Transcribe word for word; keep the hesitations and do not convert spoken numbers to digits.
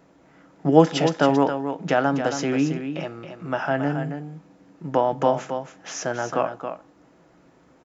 Worcester Road, Jalan Berseri, and Maghain Aboth Synagogue.